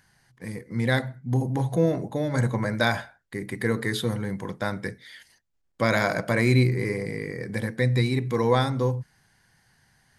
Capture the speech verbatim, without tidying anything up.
Eh, mira, vos, vos cómo, cómo me recomendás, que, que creo que eso es lo importante, para, para ir, eh, de repente ir probando.